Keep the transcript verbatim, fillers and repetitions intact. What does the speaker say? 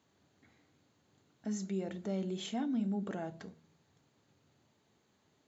сбер дай леща моему брату